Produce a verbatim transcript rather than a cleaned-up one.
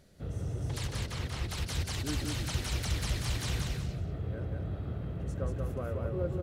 Just go, go, go, go.